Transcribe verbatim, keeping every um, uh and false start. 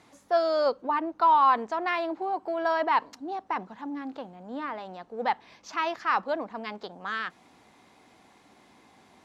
สึกวันก่อนเจ้านายยังพูดกับกูเลยแบบเนี่ยแปมเขาทำงานเก่งนะเนี่ยอะไรเงี้ยกูแบบใช่ค่ะเพื่อนหนูทำงานเก่งมาก